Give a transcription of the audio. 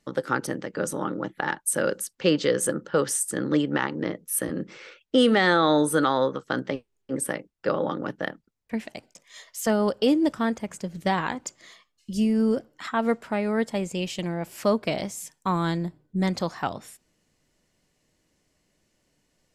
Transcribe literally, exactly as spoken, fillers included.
of the content that goes along with that. So it's pages and posts and lead magnets and emails and all of the fun things that go along with it. Perfect. So in the context of that, you have a prioritization or a focus on mental health.